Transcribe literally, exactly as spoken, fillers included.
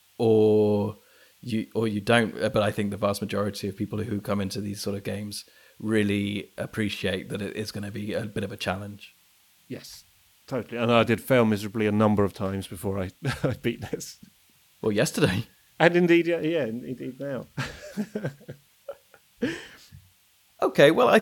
or you or you don't. But I think the vast majority of people who come into these sort of games really appreciate that it is going to be a bit of a challenge. Yes, totally. And I did fail miserably a number of times before I, I beat this. Well, yesterday. And indeed, yeah, yeah indeed now. Okay, well, I